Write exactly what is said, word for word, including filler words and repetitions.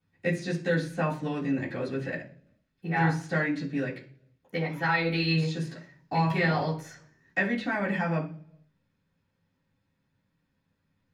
It's just there's self-loathing that goes with it. Yeah. There's starting to be, like the anxiety, it's just the awful. guilt. Every time I would have a